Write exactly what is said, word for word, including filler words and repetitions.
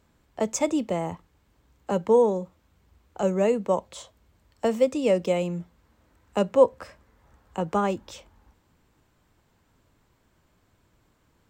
a teddy bear, a ball, a robot, a video game, a book, a bike.